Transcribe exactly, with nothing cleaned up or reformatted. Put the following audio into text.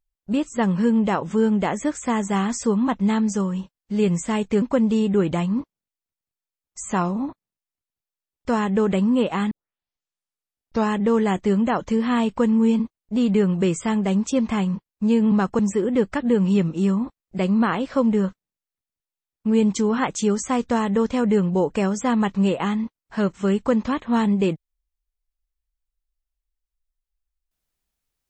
Biết rằng Hưng Đạo Vương đã rước Sa Giá xuống mặt Nam rồi, liền sai tướng quân đi đuổi đánh. sáu. Toa Đô đánh Nghệ An. Toa Đô là tướng đạo thứ hai quân Nguyên, đi đường bể sang đánh Chiêm Thành, nhưng mà quân giữ được các đường hiểm yếu, đánh mãi không được. Nguyên chúa Hạ Chiếu sai Toa Đô theo đường bộ kéo ra mặt Nghệ An, hợp với quân Thoát Hoan để